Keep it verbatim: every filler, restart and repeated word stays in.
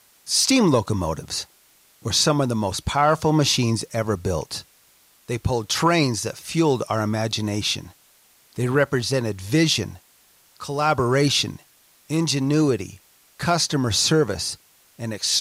Steam locomotives were some of the most powerful machines ever built. They pulled trains that fueled our imagination. They represented vision, collaboration, ingenuity, customer service, and extraordinary